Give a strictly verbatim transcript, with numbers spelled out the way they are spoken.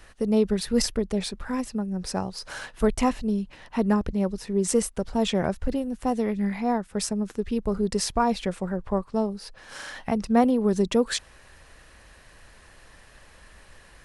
The neighbors whispered their surprise among themselves, for Tephany had not been able to resist the pleasure of putting the feather in her hair for some of the people who despised her for her poor clothes, and many were the jokes